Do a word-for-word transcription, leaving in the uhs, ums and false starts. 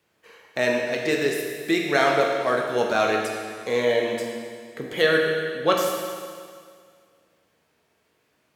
And I did this big roundup article about it and compared what's